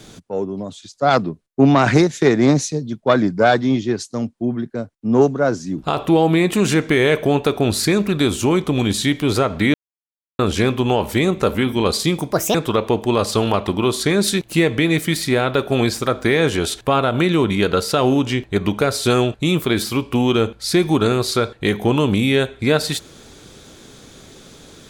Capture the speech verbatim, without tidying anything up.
do nosso Estado, uma referência de qualidade em gestão pública no Brasil. Atualmente, o G P E conta com cento e dezoito municípios adentro, abrangendo noventa vírgula cinco por cento da população mato-grossense, que é beneficiada com estratégias para a melhoria da saúde, educação, infraestrutura, segurança, economia e assistência.